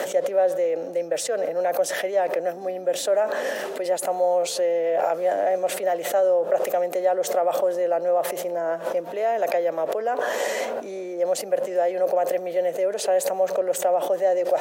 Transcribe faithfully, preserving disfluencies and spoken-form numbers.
iniciativas de, de inversión en una consejería que no es muy inversora, pues ya estamos, eh, había, hemos finalizado prácticamente ya los trabajos de la nueva oficina Emplea en la calle Amapola y hemos invertido ahí uno coma tres millones de euros. Ahora estamos con los trabajos de adecuación